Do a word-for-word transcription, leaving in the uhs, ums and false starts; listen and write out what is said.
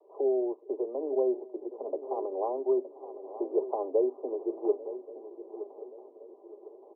tools is in many ways it gives you kind of a common language, gives you a foundation, it gives you a